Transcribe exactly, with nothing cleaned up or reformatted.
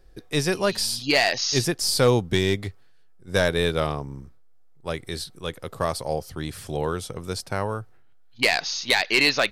Is it like yes? Is it so big that it um like is like across all three floors of this tower? Yes, yeah, it is like